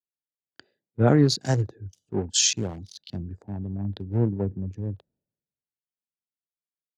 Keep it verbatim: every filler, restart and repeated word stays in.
Various attitudes towards Shias can be found among the worldwide majority.